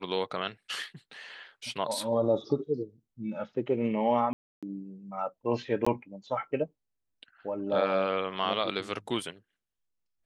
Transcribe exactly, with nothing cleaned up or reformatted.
برضه هو كمان مش ناقصه. هو انا افتكر افتكر ان هو عامل مع بروسيا دورتموند، صح كده ولا آه مع ولا لا فين؟ ليفركوزن.